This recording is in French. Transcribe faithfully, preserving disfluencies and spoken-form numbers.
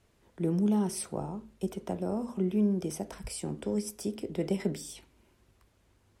Le moulin à soie était alors l'une des attractions touristiques de Derby.